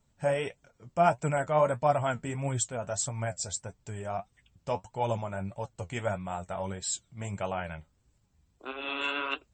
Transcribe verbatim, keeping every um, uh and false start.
Hei, päättyneen kauden parhaimpia muistoja tässä on metsästetty ja top kolmonen Otto Kivenmäeltä olisi minkälainen? Mm,